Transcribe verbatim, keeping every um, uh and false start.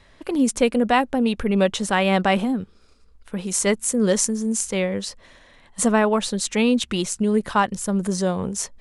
I reckon he's taken aback by me pretty much as I am by him, for he sits and listens and stares, as if I were some strange beast newly caught in some of the zones,